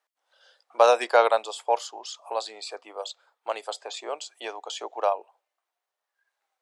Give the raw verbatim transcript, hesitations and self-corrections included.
Va dedicar grans esforços a les iniciatives, manifestacions i educació coral.